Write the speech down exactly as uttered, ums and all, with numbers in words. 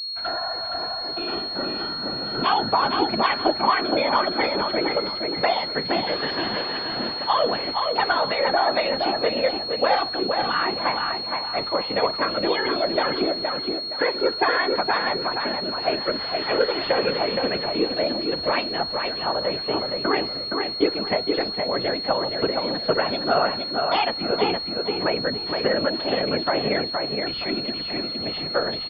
No, Bob, you cannot put Martin in on the train on the street. Bad for business. Always. Hello there, hello there, Chief here. Welcome to my house. Of course, you know what time of year it is, don't you? Don't you? Christmas time, because I'm my patrons. And we're going to show you how you can make a few things to brighten up right holiday season. For instance, you can take just ordinary colors, put it in a ceramic mug, add a few of these, a few of these flavored cinnamon candies right here, right here. Be sure you get your shoes and miss you first.